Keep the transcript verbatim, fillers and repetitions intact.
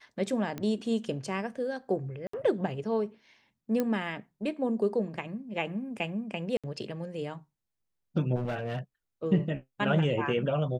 Nói chung là đi thi kiểm tra các thứ á, cùng lắm được bảy thôi. Nhưng mà biết môn cuối cùng gánh gánh gánh gánh điểm của chị là môn gì không? Môn văn á. Ừ, văn Nói và như vậy thì toán. em đoán là môn